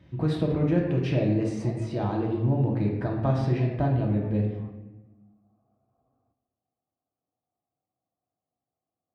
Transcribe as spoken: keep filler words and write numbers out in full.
In questo progetto c'è l'essenziale di un uomo che campasse cent'anni avrebbe